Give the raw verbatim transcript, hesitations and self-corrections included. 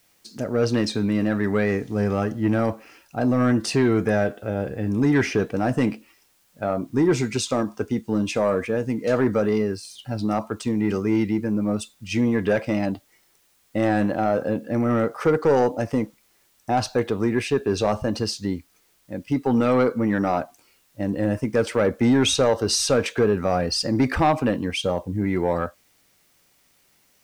That resonates with me in every way, Layla. You know, I learned too that uh, in leadership, and I think um, leaders are just aren't the people in charge. I think everybody is has an opportunity to lead, even the most junior deckhand. And uh, and when a critical, I think, aspect of leadership is authenticity, and people know it when you're not. And and I think that's right. Be yourself is such good advice, and be confident in yourself and who you are.